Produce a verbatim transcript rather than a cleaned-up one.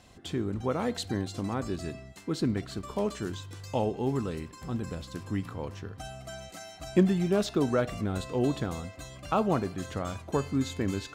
too, and what I experienced on my visit was a mix of cultures, all overlaid on the best of Greek culture. In the UNESCO-recognized Old Town, I wanted to try Corfu's famous